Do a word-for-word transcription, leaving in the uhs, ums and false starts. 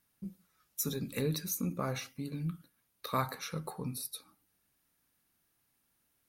Zu den ältesten Beispielen thrakischer Kunst.